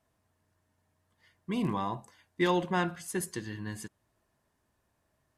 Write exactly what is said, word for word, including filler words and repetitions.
Meanwhile, the old man persisted in his